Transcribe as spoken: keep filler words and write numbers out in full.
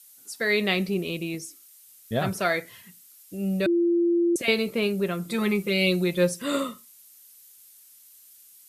It's very nineteen eighties. Yeah. I'm sorry. No say anything. We don't do anything. We just